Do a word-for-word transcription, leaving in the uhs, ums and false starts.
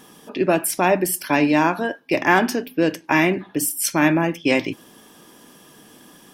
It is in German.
über zwei bis drei Jahre, geerntet wird ein- bis zweimal jährlich.